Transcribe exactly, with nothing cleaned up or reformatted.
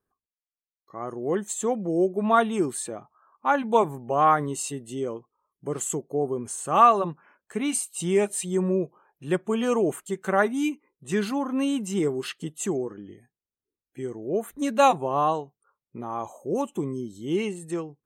Король все Богу молился, альбо в бане сидел, барсуковым салом крестец ему для полировки крови дежурные девушки терли. Перов не давал, на охоту не ездил,